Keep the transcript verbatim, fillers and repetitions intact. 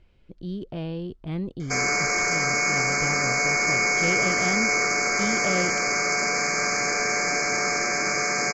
E A N E. That's right. J A N E A